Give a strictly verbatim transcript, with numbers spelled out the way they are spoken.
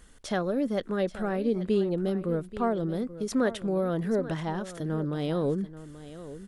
Tell her that my pride in being a member of Parliament is much more on her behalf than on my own.